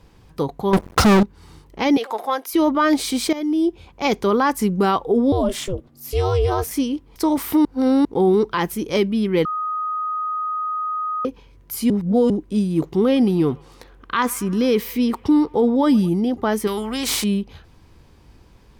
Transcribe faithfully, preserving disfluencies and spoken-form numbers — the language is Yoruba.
kankan. Ẹnì kankan tí ó bá ń ṣiṣẹ́ ní ẹ̀tọ́ láti gba owó oṣù tí ó yọ sí tó fún òun àti ẹbí rẹ̀ tí ó bu iyì kún ènìyàn. A sì lè fi kún owó yìí nípasẹ̀ oríṣi